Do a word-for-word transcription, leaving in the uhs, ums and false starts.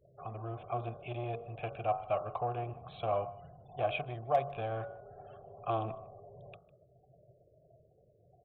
on the roof. I was an idiot and picked it up without recording, so yeah, it should be right there. Um,